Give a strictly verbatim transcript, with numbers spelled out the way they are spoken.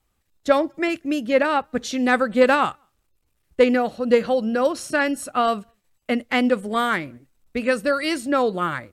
Don't make me get up, but you never get up. They know they hold no sense of an end of line because there is no line.